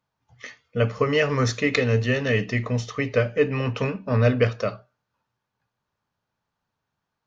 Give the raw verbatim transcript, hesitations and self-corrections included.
La première mosquée canadienne a été construite à Edmonton en Alberta.